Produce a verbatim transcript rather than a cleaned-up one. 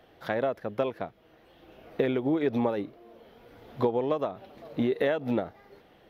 khayraadka dalka ee lagu idmaday gobolada iyo eedna